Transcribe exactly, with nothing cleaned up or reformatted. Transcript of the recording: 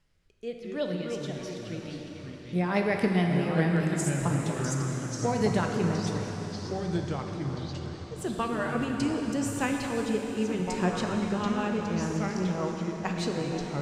It really is just creepy. Yeah, I recommend the Eremias podcast or the documentary. Or the documentary. It's a bummer. I mean, do, does Scientology even touch on God and, you know, actually